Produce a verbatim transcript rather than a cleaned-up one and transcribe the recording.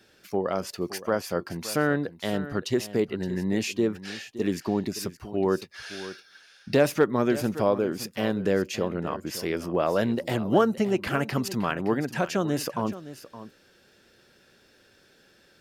for us to express our concern and participate in an initiative that is going to support desperate mothers and fathers and their children, obviously, as well. And and one thing that kind of comes to mind, and we're going to touch on this on